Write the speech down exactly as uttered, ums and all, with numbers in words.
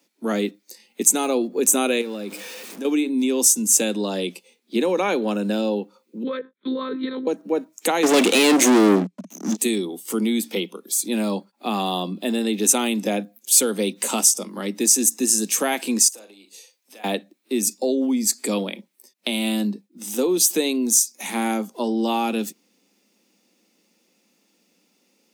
right? It's not a, it's not a, like, nobody at Nielsen said, like, you know what I want to know? What, you know, what, what guys like Andrew do for newspapers, you know? Um, and then they designed that survey custom, right? This is, this is a tracking study that is always going. And those things have a lot of